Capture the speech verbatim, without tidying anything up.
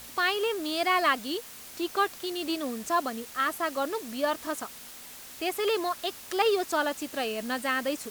तपाईँले मेरा लागि टिकट किनिदिनुहुन्छ भनी आशा गर्नु व्यर्थ छ, त्यसैले म एक्लै यो चलचित्र हेर्न जाँदैछु।